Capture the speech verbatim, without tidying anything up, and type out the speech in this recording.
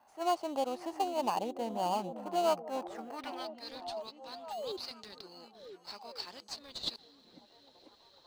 말씀하신 대로 스승의 나이 들면 초등학교, 중고등학교를 졸업한 졸업생들도 과거 가르침을 주셨